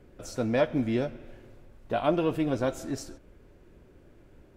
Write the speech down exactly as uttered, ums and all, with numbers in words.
Dann merken wir, der andere Fingersatz ist